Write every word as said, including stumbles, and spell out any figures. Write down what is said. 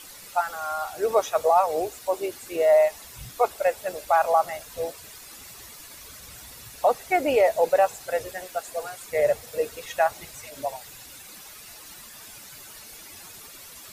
pána Ľuboša Blahu z pozície podpredsedu parlamentu. Odkedy je obraz prezidenta Slovenskej republiky štátnym symbolom?